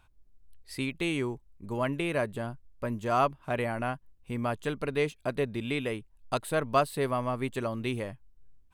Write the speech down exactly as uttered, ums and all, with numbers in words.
C T U ਗੁਆਂਢੀ ਰਾਜਾਂ ਪੰਜਾਬ, ਹਰਿਆਣਾ, ਹਿਮਾਚਲ ਪ੍ਰਦੇਸ਼ ਅਤੇ ਦਿੱਲੀ ਲਈ ਅਕਸਰ ਬੱਸ ਸੇਵਾਵਾਂ ਵੀ ਚਲਾਉਂਦੀ ਹੈ।